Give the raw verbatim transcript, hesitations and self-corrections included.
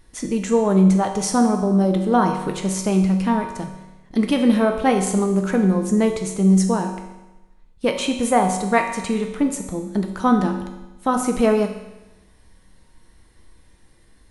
Recently drawn into that dishonourable mode of life which has stained her character, and given her a place among the criminals noticed in this work. Yet she possessed a rectitude of principle and of conduct far superior